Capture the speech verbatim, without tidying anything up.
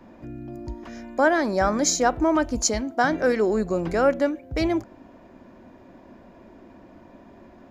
Baran yanlış yapmamak için ben öyle uygun gördüm. Benim